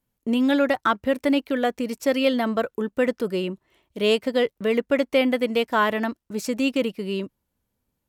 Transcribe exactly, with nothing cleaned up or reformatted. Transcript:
നിങ്ങളുടെ അഭ്യർത്ഥനയ്ക്കുള്ള തിരിച്ചറിയൽ നമ്പർ ഉൾപ്പെടുത്തുകയും രേഖകൾ വെളിപ്പെടുത്തേണ്ടതിന്റെ കാരണം വിശദീകരിക്കുകയും